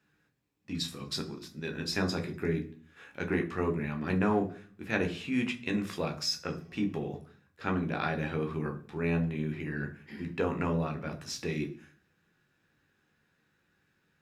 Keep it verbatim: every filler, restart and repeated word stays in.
these folks. It was, it sounds like a great, a great program. I know we've had a huge influx of people coming to Idaho who are brand new here, who don't know a lot about the state.